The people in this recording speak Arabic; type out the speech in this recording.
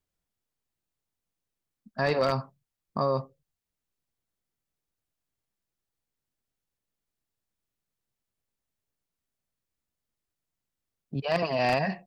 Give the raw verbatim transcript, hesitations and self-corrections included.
ايوه اه. اه. ياه.